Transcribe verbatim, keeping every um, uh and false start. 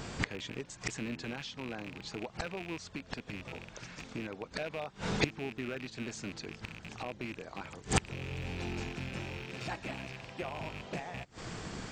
It's, it's an international language, so whatever will speak to people, you know, whatever people will be ready to listen to, I'll be there, I hope.